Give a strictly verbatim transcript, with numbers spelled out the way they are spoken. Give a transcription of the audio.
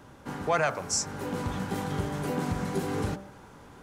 What happens?